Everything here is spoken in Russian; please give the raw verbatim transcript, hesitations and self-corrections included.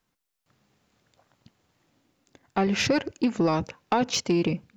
алишер и влад а четыре